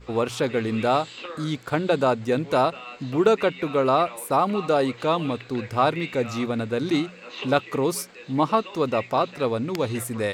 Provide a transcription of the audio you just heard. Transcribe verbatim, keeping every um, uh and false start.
ವರ್ಷಗಳಿಂದ ಈ ಖಂಡದಾದ್ಯಂತ ಬುಡಕಟ್ಟುಗಳ ಸಾಮುದಾಯಿಕ ಮತ್ತು ಧಾರ್ಮಿಕ ಜೀವನದಲ್ಲಿ ಲಕ್ರೊಸ್ಸ್ ಮಹತ್ವದ ಪಾತ್ರವನ್ನು ವಹಿಸಿದೆ.